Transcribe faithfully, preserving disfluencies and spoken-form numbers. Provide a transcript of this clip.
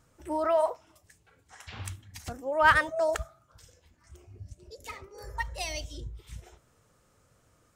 Buruk. Perburuan tuh. Iki kamu empat dhewe iki.